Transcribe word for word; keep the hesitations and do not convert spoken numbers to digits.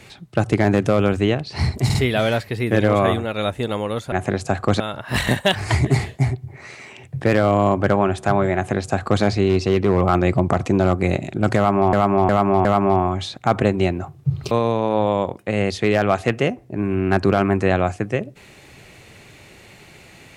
prácticamente todos los días. Sí, la verdad es que sí, pero tenemos ahí una relación amorosa. Hacer estas cosas. pero, pero bueno, está muy bien hacer estas cosas y seguir divulgando y compartiendo lo que, lo que vamos, que vamos, que vamos, que vamos aprendiendo. Yo eh, soy de Albacete, naturalmente de Albacete.